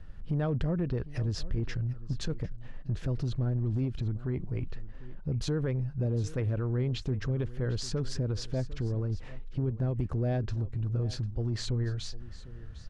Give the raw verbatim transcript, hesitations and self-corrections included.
He now darted it at his patron, who took it, and felt his mind relieved of a great weight. Observing that as they had arranged their joint affairs so satisfactorily, he would now be glad to look into those of Bully Sawyer's.